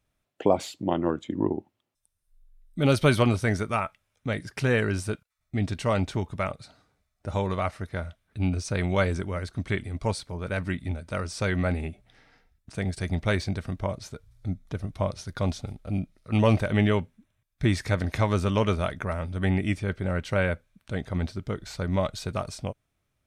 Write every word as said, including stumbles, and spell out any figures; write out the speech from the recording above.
plus minority rule. I mean, I suppose one of the things that that makes clear is that, I mean, to try and talk about the whole of Africa in the same way, as it were, is completely impossible. That every, you know, there are so many things taking place in different parts that in different parts of the continent. And and one thing, I mean, your piece, Kevin, covers a lot of that ground. I mean, Ethiopia and Eritrea don't come into the books so much, so that's not